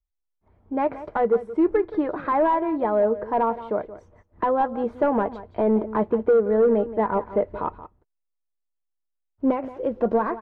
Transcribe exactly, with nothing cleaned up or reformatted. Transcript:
Next are the super cute highlighter yellow cut-off shorts. I love these so much, and I think they really make the outfit pop. Next is the black